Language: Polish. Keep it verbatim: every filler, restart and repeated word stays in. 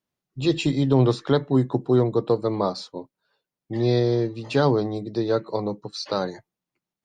Dzieci idą do sklepu i kupują gotowe masło. Nie widziały nigdy, jak ono powstaje.